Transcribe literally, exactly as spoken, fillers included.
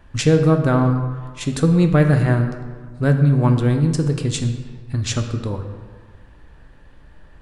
When she had got down, she took me by the hand, led me wandering into the kitchen, and shut the door.